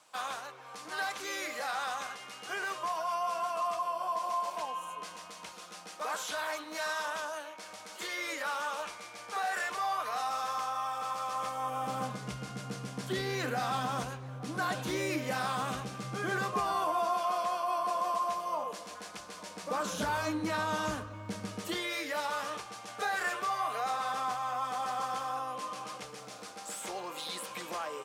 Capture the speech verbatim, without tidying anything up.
надія, любов, бажання, дія, перемога, віра, надія, любов, бажання, дія, перемога. Солов'ї співає.